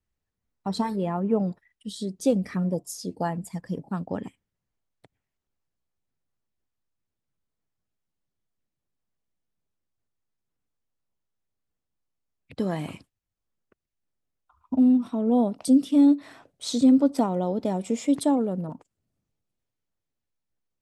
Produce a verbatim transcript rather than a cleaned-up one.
好像也要用就是健康的器官才可以换过来。对，嗯，好咯，今天时间不早了，我得要去睡觉了呢。